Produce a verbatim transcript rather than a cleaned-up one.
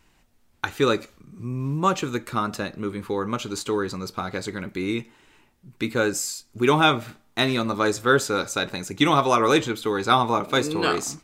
I feel like much of the content moving forward, much of the stories on this podcast are going to be, because we don't have any on the vice versa side of things. Like, you don't have a lot of relationship stories. I don't have a lot of fight stories. No.